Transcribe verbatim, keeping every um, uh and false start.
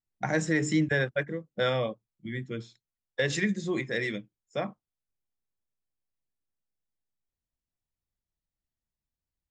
حاسس ياسين ده فاكره؟ اه بميت وش. آه، شريف دسوقي تقريبا صح؟